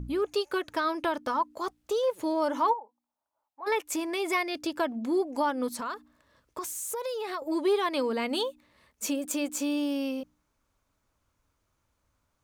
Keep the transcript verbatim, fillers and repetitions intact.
यो ticket counter त कति फोहोर हौ! मलाई चेन्नई जाने टिकट बुक गर्नु छ, कसरी यहाँ उभिरहने होला नि? छिः छिः छिः!